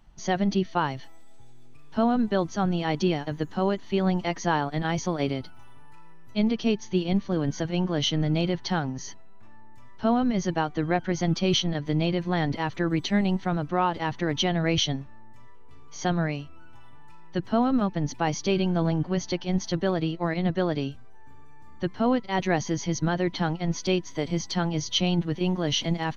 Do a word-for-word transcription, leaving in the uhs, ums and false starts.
seventy-five. Poem builds on the idea of the poet feeling exile and isolated. Indicates the influence of English in the native tongues. Poem is about the representation of the native land after returning from abroad after a generation. Summary. The poem opens by stating the linguistic instability or inability. The poet addresses his mother tongue and states that his tongue is chained with English and after